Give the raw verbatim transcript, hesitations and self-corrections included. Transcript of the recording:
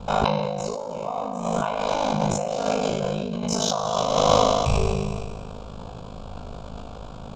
So gewann sie reiche gesellschaftliche Leben zur Schau.